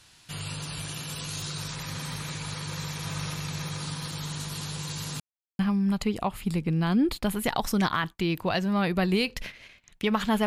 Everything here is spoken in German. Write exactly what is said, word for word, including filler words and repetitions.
Haben natürlich auch viele genannt. Das ist ja auch so eine Art Deko. Also wenn man mal überlegt, wir machen das ja